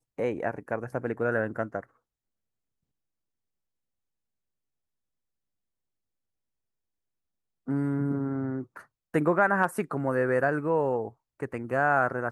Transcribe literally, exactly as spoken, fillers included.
Ey, a Ricardo esta película le va a encantar. Mm, tengo ganas así como de ver algo que tenga relación